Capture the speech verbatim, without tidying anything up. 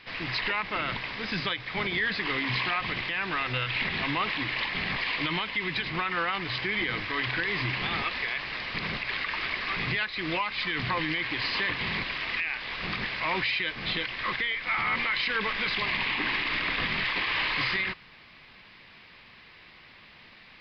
You'd strap a, this is like twenty years ago, you'd strap a camera on a, a monkey, and the monkey would just run around the studio going crazy. Oh, okay. If you actually watched it, it would probably make you sick. Yeah. Oh, shit, shit. Okay, uh, I'm not sure about this one. The same.